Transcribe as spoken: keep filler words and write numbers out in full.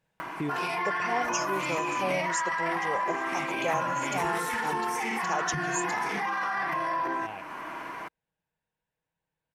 The Panj River forms the border of Afghanistan and Tajikistan.